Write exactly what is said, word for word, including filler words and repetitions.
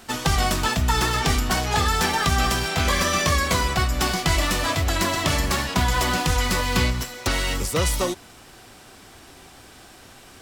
За стол...